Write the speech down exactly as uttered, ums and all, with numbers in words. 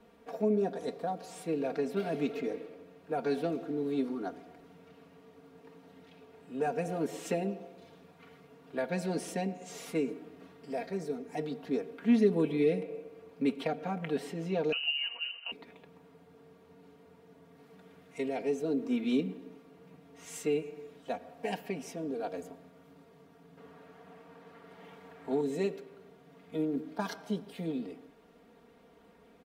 Première étape, c'est la raison habituelle, la raison que nous vivons avec. La raison saine, la raison saine, c'est la raison habituelle, plus évoluée, mais capable de saisir la et la raison divine, c'est la perfection de la raison. Vous êtes une particule